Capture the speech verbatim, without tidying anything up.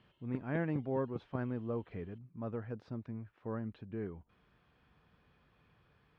When the ironing board was finally located, Mother had something for him to do.